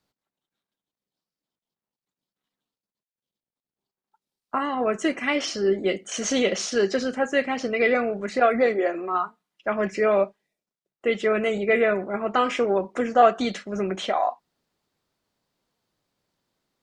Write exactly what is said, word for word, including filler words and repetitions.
啊，我最开始也其实也是，就是他最开始那个任务不是要认人吗？然后只有对，只有那一个任务，然后当时我不知道地图怎么调。